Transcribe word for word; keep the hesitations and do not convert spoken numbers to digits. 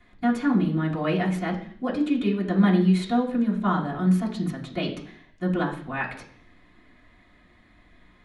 "Now tell me, my boy," I said, "what did you do with the money you stole from your father on such and such a date?" The bluff worked.